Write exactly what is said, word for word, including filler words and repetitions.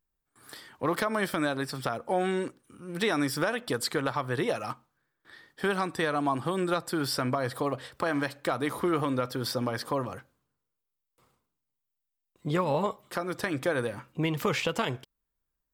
Och då kan man ju fundera liksom så här, om reningsverket skulle haverera, hur hanterar man hundratusen bajskorvar på en vecka? Det är sjuhundratusen bajskorvar. Ja. Kan du tänka dig det? Min första tanke